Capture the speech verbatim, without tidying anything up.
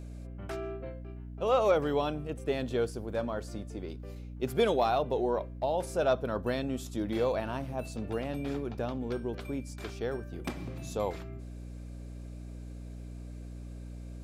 Hello everyone, it's Dan Joseph with M R C T V. It's been a while, but we're all set up in our brand new studio, and I have some brand new dumb liberal tweets to share with you. So